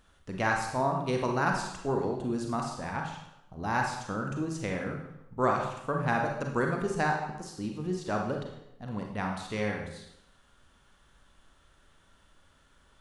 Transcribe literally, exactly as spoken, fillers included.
The Gascon gave a last twirl to his mustache, a last turn to his hair, brushed from habit the brim of his hat with the sleeve of his doublet, and went downstairs.